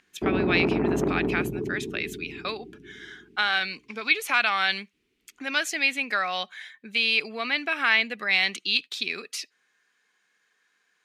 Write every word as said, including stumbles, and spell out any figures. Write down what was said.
It's probably why you came to this podcast in the first place, we hope. Um, but we just had on the most amazing girl, the woman behind the brand Eat Cute.